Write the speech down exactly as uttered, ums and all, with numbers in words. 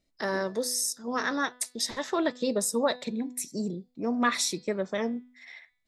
آه بص، هو انا مش عارفه اقول لك ايه، بس هو كان يوم تقيل، يوم محشي كده، فاهم؟